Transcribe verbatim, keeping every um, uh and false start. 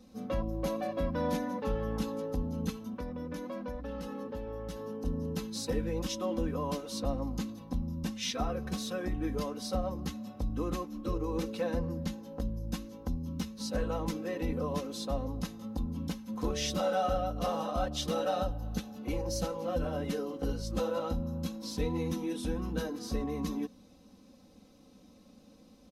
Sevinç doluyorsam, şarkı söylüyorsam, durup dururken selam veriyorsam, kuşlara, ağaçlara, insanlara, yıldızlara, senin yüzünden, senin yüzünden